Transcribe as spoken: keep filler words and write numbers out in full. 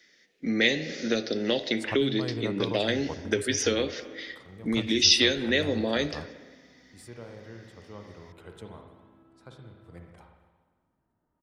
Men that are not included in the line, the reserve, militia, never mind. 이스라엘을 저주하기로 결정하고 사신을 보냅니다.